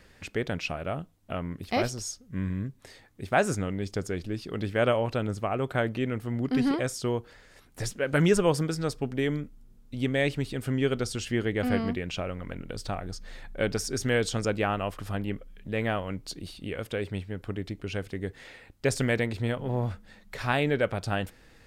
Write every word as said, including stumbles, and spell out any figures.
später Entscheider. Ähm, ich Echt? weiß es, mh, ich weiß es noch nicht tatsächlich. Und ich werde auch dann ins Wahllokal gehen und vermutlich mhm. erst so. Das, bei mir ist aber auch so ein bisschen das Problem, je mehr ich mich informiere, desto schwieriger mhm. fällt mir die Entscheidung am Ende des Tages. Äh, das ist mir jetzt schon seit Jahren aufgefallen, je länger und ich, je öfter ich mich mit Politik beschäftige, desto mehr denke ich mir, oh, keine der Parteien